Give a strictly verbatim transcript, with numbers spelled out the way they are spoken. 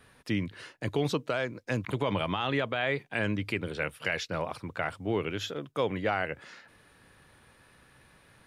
tien en Constantijn. En toen kwam er Amalia bij. En die kinderen zijn vrij snel achter elkaar geboren. Dus de komende jaren